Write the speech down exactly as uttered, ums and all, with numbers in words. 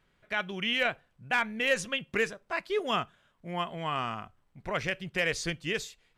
mercadoria da mesma empresa. Tá aqui uma, uma, uma, um projeto interessante esse,